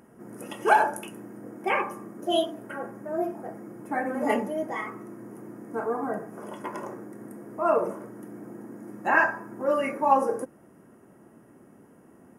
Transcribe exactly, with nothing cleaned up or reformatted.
That came out really quick. Try it again. Do that. Not real hard. Whoa. That really caused it to